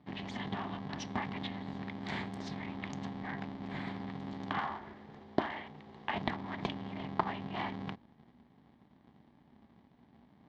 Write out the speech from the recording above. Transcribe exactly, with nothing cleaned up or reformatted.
She sent out a bunch of packages. It's very nice of her. Um, but I don't want to eat it quite yet.